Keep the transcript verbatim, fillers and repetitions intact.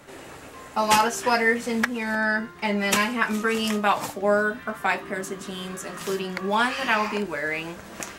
a lot of sweaters in here, and then I have, I'm bringing about four or five pairs of jeans, including one that I'll be wearing.